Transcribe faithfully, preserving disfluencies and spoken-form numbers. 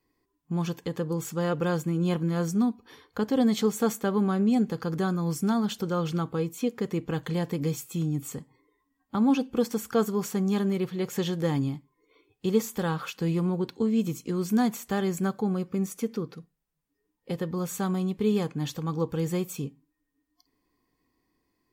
Может, это был своеобразный нервный озноб, который начался с того момента, когда она узнала, что должна пойти к этой проклятой гостинице. А может, просто сказывался нервный рефлекс ожидания. Или страх, что ее могут увидеть и узнать старые знакомые по институту. Это было самое неприятное, что могло произойти.